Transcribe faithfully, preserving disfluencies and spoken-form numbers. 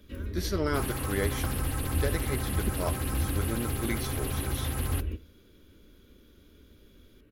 This allowed the creation of dedicated departments within the police forces.